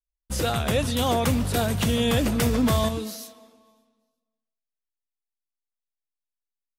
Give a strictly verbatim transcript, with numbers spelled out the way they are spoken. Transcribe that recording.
Sa'id yarım tekin olmaz.